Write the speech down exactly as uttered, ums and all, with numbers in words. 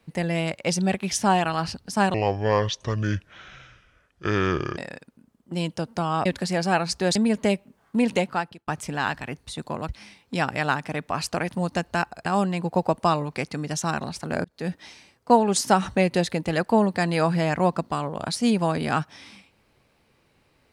esimerkiksi sairaalassa, sairaalan väestä, niin, ee. niin tota, jotka siellä sairaalassa työssä, miltei, miltei kaikki paitsi lääkärit, psykologit ja, ja lääkäripastorit, mutta että on niin kuin koko palluketju, mitä sairaalasta löytyy. Koulussa meillä työskentelee koulukäynninohjaaja, ruokapalloa, siivoojaa.